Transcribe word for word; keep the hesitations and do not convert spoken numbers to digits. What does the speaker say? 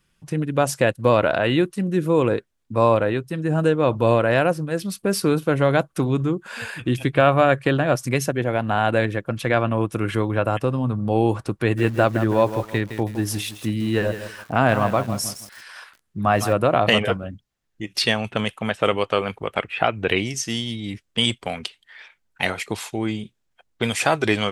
O time de basquete, bora. Aí o time de vôlei, bora. Aí o time de handebol, bora. Aí eram as mesmas pessoas para jogar tudo e ficava aquele negócio. Ninguém sabia jogar nada. Já quando chegava no outro jogo já tava todo mundo morto, perdia W O porque o povo desistia. Ah, era uma bagunça. Mas eu É, adorava ainda- também. e tinha um também que começaram a botar, eu lembro que botaram xadrez e ping-pong. Aí eu acho que eu fui, fui no xadrez,